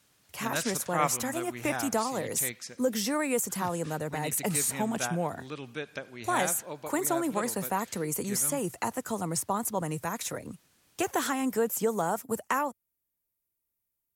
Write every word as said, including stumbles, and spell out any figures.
Cashmere sweaters starting at fifty dollars, luxurious Italian leather bags, and so much more. Plus, oh, Quince only works with factories that use safe, ethical, and responsible manufacturing. Get the high-end goods you'll love without